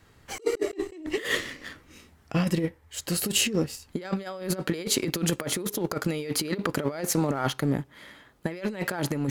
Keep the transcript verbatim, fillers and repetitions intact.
Адри, что случилось? Я обнял ее за плечи и тут же почувствовал, как на ее теле покрывается мурашками. Наверное, каждый мужчина